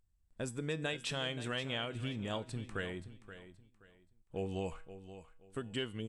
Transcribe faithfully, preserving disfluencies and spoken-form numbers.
As the midnight chimes rang out, he knelt and prayed. O Lord, forgive me,